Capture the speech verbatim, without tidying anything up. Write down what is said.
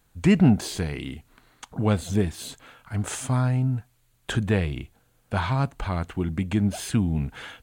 didn't say was this: I'm fine today. The hard part will begin soon.